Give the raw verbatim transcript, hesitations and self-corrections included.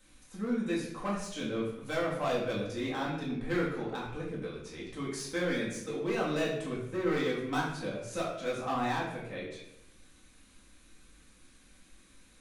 Through this question of verifiability and empirical applicability to experience that we are led to a theory of matter such as I advocate.